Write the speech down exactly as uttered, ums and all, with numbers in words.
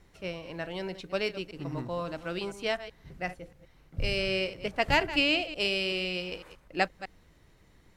que en la reunión de Chipoleti que convocó uh-huh. la provincia. Gracias. Eh, destacar que eh, la